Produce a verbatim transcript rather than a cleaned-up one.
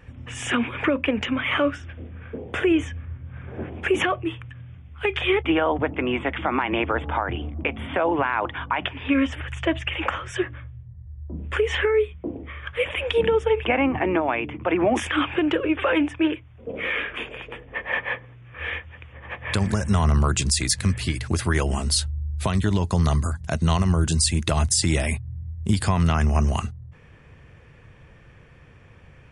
Someone broke into my house. Please, please help me. I can't deal with the music from my neighbor's party. It's so loud, I can hear his footsteps getting closer. Please hurry. I think he knows I'm getting annoyed, but he won't stop until he finds me. Don't let non-emergencies compete with real ones. Find your local number at non emergency dot c a. Ecom nine one one.